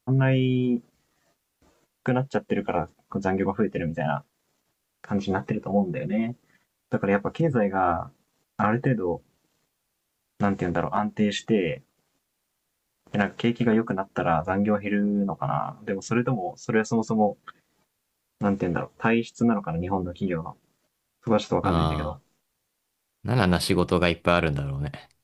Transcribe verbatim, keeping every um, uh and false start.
考えくなっちゃってるから、こう残業が増えてるみたいな感じになってると思うんだよね。だからやっぱ経済がある程度、なんて言うんだろう、安定して、でなんか景気が良くなったら残業減るのかな。でもそれとも、それはそもそも、なんて言うんだろう、体質なのかな、日本の企業の。そこはちょっとわかんないんだけど。ああ、ならな仕事がいっぱいあるんだろうね。